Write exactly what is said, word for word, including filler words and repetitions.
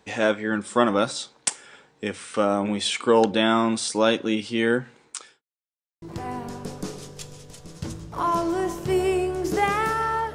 we have here in front of us. If um, we scroll down slightly here, all the things that